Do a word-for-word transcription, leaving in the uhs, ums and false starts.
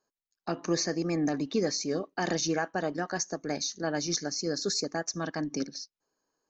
El procediment de liquidació es regirà per allò que estableix la legislació de societats mercantils.